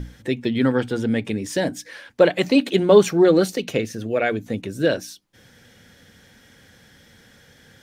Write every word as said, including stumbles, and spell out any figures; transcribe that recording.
I think the universe doesn't make any sense. But I think in most realistic cases, what I would think is this.